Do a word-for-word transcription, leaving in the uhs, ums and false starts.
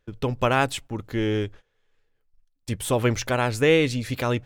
estão parados porque tipo, só vem buscar às dez e fica ali